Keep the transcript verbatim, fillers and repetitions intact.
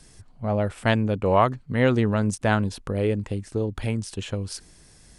while our friend the dog merely runs down his prey and takes little pains to show